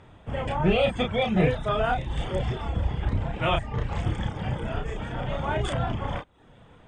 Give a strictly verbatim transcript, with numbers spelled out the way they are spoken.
Две секунды. Давай.